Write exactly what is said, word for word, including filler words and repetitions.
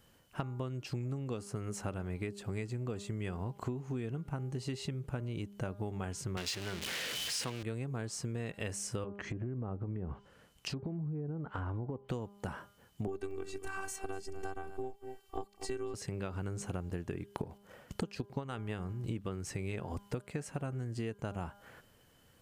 한번 죽는 것은 사람에게 정해진 것이며 그 후에는 반드시 심판이 있다고 말씀하시는 성경의 말씀에 애써 귀를 막으며 죽음 후에는 아무것도 없다, 모든 것이 다 사라진다라고 억지로 생각하는 사람들도 있고, 또 죽고 나면 이번 생에 어떻게 살았는지에 따라